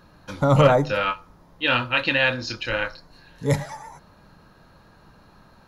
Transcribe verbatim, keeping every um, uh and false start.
But, right. uh, you know, I can add and subtract. Yeah.